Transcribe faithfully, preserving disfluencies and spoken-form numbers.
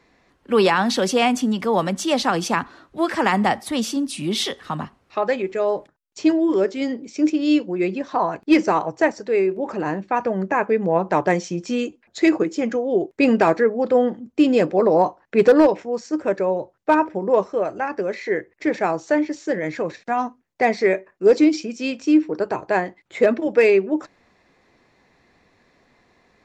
陆洋，首先请你给我们介绍一下乌克兰的最新局势好吗？好的，宇宙。亲乌俄军星期一五月一号一早再次对乌克兰发动大规模导弹袭击，摧毁建筑物，并导致乌东第聂伯罗、彼得洛夫斯克州、巴普洛赫拉德市至少三十四人受伤。但是俄军袭击基辅的导弹全部被乌克